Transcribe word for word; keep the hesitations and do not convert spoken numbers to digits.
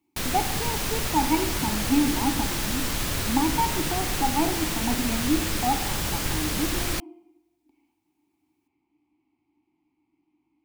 बच्चे उसकी पढ़ाई समझें ना समझें, माता पिता सहज समझ लेंगे और